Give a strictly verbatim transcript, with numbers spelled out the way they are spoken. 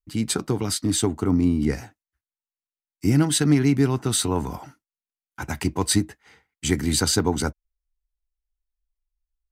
tí, co to vlastně soukromí je. Jenom se mi líbilo to slovo. A taky pocit, že když za sebou za